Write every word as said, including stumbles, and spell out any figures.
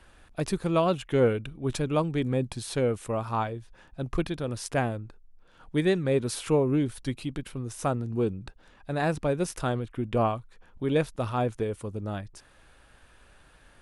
I took a large gourd, which had long been meant to serve for a hive, and put it on a stand. We then made a straw roof to keep it from the sun and wind, and as by this time it grew dark, we left the hive there for the night.